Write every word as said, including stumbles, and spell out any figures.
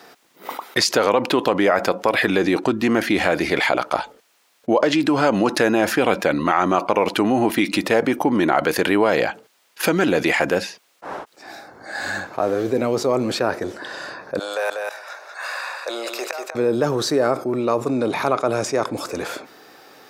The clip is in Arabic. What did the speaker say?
استغربت طبيعة الطرح الذي قدم في هذه الحلقة، وأجدها متنافرة مع ما قررتموه في كتابكم من عبث الرواية، فما الذي حدث؟ هذا بدنا هو سؤال مشاكل. الكتاب له سياق، ولا أظن الحلقة لها سياق مختلف.